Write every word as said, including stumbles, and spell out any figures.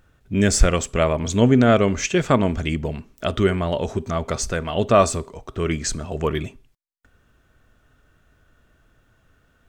Dnes sa rozprávam s novinárom Štefanom Hríbom a tu je malá ochutnávka z téma otázok, o ktorých sme hovorili.